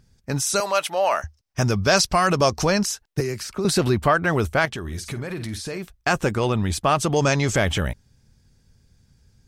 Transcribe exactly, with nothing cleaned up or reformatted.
and so much more. And the best part about Quince, they exclusively partner with factories committed to safe, ethical, and responsible manufacturing.